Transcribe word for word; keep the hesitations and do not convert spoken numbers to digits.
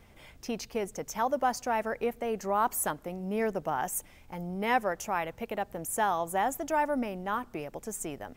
Teach kids to tell the bus driver if they drop something near the bus and never try to pick it up themselves, as the driver may not be able to see them.